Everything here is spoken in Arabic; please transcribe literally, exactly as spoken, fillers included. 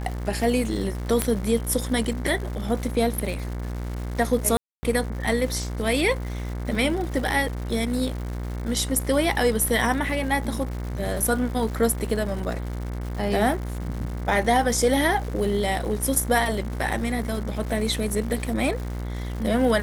بخلي الطاسه ديت سخنه جدا واحط فيها الفراخ، تاخد صدمه كده وتتقلب شويه تمام، وبتبقى يعني مش مستويه قوي، بس اهم حاجه انها تاخد صدمه وكراست كده من بره ايوه تمام. بعدها بشيلها وال... والصوص بقى اللي بقى منها دوت بحط عليه شويه زبده كمان تمام،